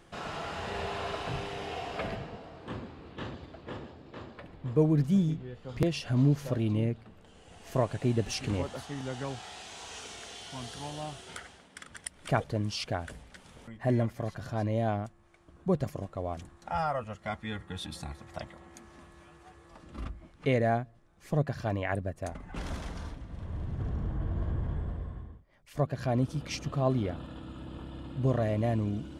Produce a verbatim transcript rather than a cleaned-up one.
بەوردی پێش هەموو فڕینێک فڕۆکەکەی دەپشکنێت. کاپتن شکار هەر لەم فڕۆکەخانەیە بۆتە فڕۆکەوان. ئێرە فڕۆکەخانەی عەربەتە. فڕۆکەخانەیەکی کشت و کاڵیە بۆ ڕایەنان و